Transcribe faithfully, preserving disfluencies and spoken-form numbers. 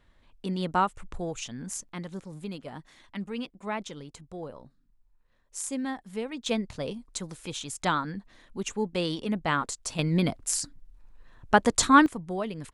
in the above proportions and a little vinegar, and bring it gradually to boil. Simmer very gently till the fish is done, which will be in about ten minutes. But the time for boiling of